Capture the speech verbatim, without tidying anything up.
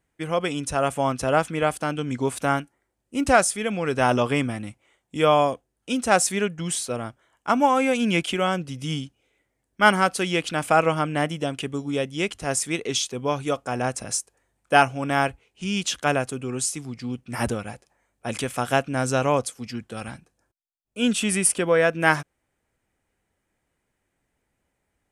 تصویرها به این طرف و آن طرف میرفتند و میگفتند این تصویر مورد علاقه منه یا این تصویر رو دوست دارم، اما آیا این یکی رو هم دیدی؟ من حتی یک نفر رو هم ندیدم که بگوید یک تصویر اشتباه یا غلط است. در هنر هیچ غلط و درستی وجود ندارد، بلکه فقط نظرات وجود دارند. این چیزی است که باید نه